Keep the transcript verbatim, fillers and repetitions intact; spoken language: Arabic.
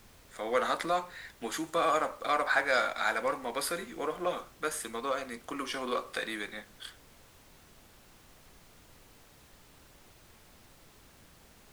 فهو انا هطلع واشوف بقى اقرب اقرب حاجه على مرمى بصري واروح لها، بس الموضوع يعني كله مش هياخد وقت تقريبا يعني.